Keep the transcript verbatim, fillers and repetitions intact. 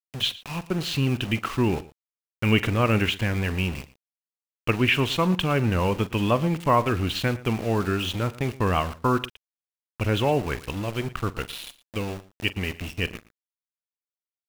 which often seem to be cruel, and we cannot understand their meaning. But we shall sometime know that the loving Father who sent them orders nothing for our hurt, but has always a loving purpose, though it may be hidden.